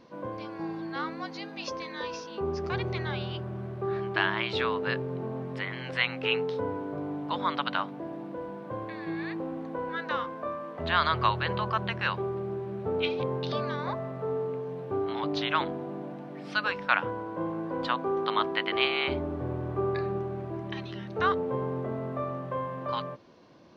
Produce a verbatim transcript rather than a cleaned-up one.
でも何も準備してないし疲れてない？大丈夫、全然元気。ご飯食べた？ううん、まだ。じゃあなんかお弁当買ってくよ。え、いいの？もちろん、すぐ行くからちょっと待っててね。うん、ありがとう。